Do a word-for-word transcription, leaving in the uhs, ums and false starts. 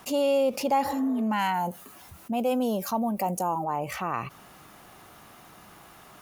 ที่ที่ได้ข้อมูลมาไม่ได้มีข้อมูลการจองไว้ค่ะ